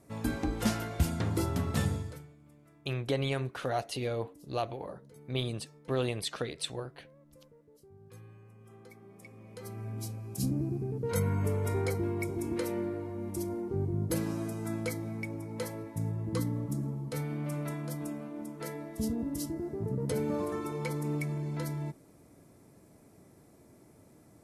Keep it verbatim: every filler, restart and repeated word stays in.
Ingenium creatio labor means brilliance creates work.